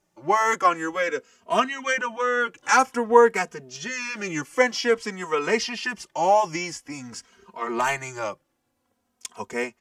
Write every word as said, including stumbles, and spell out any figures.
work, on your way to on your way to work, after work, at the gym, in your friendships, in your relationships, all these things are lining up. Okay?